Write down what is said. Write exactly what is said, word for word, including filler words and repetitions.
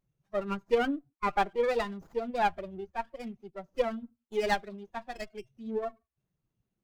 formación a partir de la noción de aprendizaje en situación y del aprendizaje reflexivo